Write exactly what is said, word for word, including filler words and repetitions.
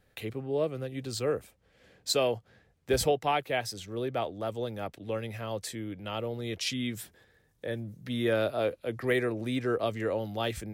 capable of and that you deserve. So this whole podcast is really about leveling up, learning how to not only achieve and be a, a, a greater leader of your own life and